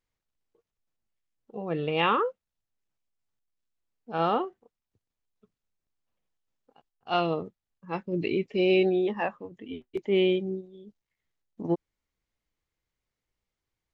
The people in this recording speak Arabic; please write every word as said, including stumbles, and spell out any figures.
ولاعة. اه. اه. هاخد ايه تاني؟ هاخد ايه تاني؟